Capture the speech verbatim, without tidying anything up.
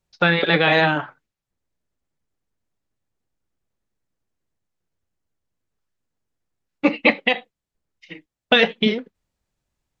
तो नहीं लगाया। भाई,